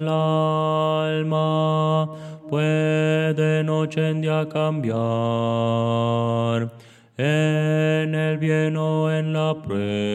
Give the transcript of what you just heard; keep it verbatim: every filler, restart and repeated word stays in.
La alma puede noche en día cambiar, en el bien o en la prueba.